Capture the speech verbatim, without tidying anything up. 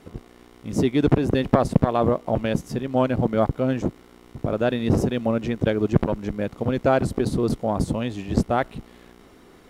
Em seguida, o presidente passa a palavra ao mestre de cerimônia, Romeu Arcanjo, para dar início à cerimônia de entrega do diploma de mérito comunitário às pessoas com ações de destaque